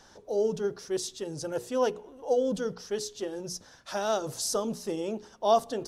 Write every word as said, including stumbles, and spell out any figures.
older Christians, and I feel like older Christians have something, oftentimes